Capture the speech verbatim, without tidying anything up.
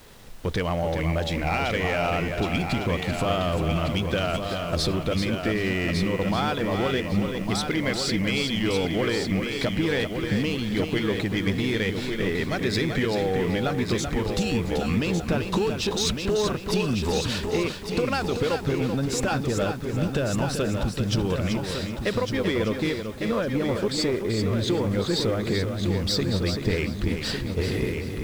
Potevamo, Potevamo immaginare al politico, a chi fa una vita assolutamente normale, ma vuole esprimersi meglio, vuole capire meglio quello che deve dire, eh, ma ad esempio nell'ambito sportivo, mental coach sportivo. E tornando però per un istante alla vita nostra di tutti i giorni, è proprio vero che noi abbiamo forse eh, bisogno, questo è anche un segno dei tempi, eh,